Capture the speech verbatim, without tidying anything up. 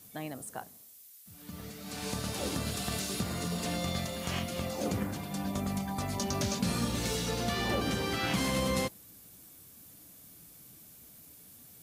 नहीं, नमस्कार।